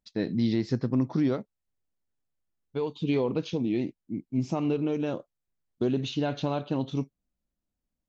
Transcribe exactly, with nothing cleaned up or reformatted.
İşte D J setup'ını kuruyor ve oturuyor orada çalıyor. İ- İnsanların öyle böyle bir şeyler çalarken oturup